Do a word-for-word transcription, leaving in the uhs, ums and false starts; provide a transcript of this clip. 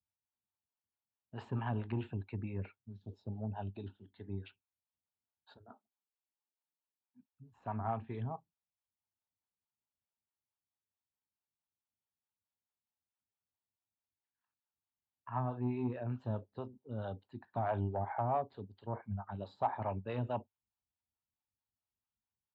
اسمها الجلف الكبير، انتم تسمونها الجلف الكبير. سمع- سمعان فيها؟ هذه أنت بت- بتقطع الواحات وبتروح من على الصحراء البيضاء.